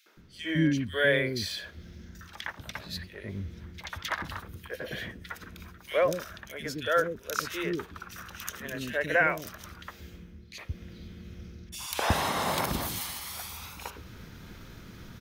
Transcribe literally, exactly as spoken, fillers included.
Huge breaks. Just kidding. Well, I guess it's dark. Let's see it. We're gonna check it out.